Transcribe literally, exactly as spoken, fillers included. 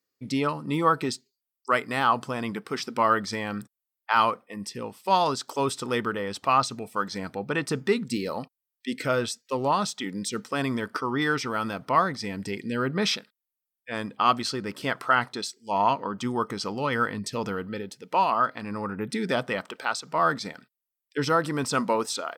deal. New York is right now planning to push the bar exam out until fall, as close to Labor Day as possible, for example. But it's a big deal because the law students are planning their careers around that bar exam date and their admission. And obviously they can't practice law or do work as a lawyer until they're admitted to the bar. And in order to do that, they have to pass a bar exam. There's arguments on both sides.